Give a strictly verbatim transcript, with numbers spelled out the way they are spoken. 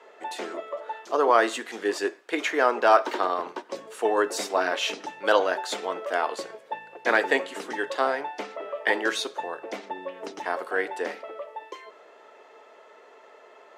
YouTube. Otherwise, you can visit patreon.com forward slash MetalX1000. And I thank you for your time and your support. Have a great day.